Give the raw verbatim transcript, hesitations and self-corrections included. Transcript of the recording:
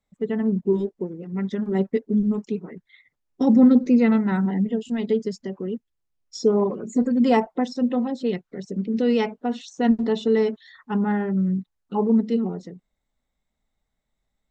যেন আমি গ্রো করি, আমার যেন লাইফে উন্নতি হয়, অবনতি যেন না হয়, আমি সবসময় এটাই চেষ্টা করি। সো সেটা যদি এক পার্সেন্টও হয় সেই এক পার্সেন্ট, কিন্তু ওই এক পার্সেন্ট আসলে আমার উম, অবনতি হওয়া যায়।